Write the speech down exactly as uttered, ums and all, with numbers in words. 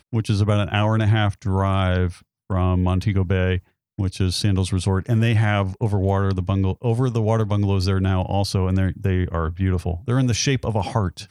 which is about an hour and a half drive from Montego Bay, which is Sandals Resort. And they have over water, the bungalow, over the water bungalows there now also. And they they are beautiful. They're in the shape of a heart.